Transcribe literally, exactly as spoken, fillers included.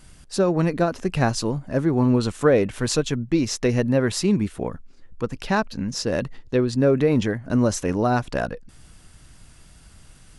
So when it got to the castle, everyone was afraid, for such a beast they had never seen before. But the captain said there was no danger unless they laughed at it.